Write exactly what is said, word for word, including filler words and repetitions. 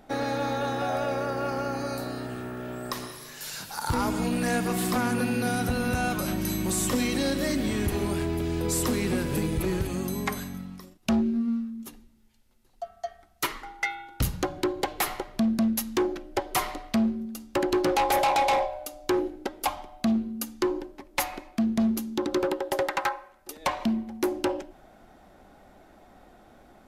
I will never find another lover more sweeter than you, sweeter than you.